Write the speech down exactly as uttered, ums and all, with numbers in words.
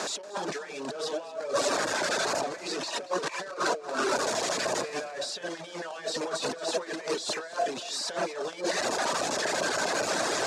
Solar Drain does a lot of amazing stellar paracord. And I sent him an email asking what's the best way to make a strap, and she sent me a link.